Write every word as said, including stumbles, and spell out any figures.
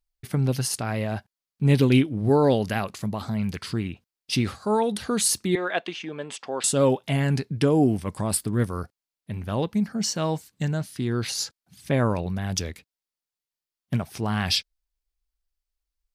from the Vastaya, Nidalee whirled out from behind the tree. She hurled her spear at the human's torso and dove across the river, enveloping herself in a fierce, feral magic. In a flash,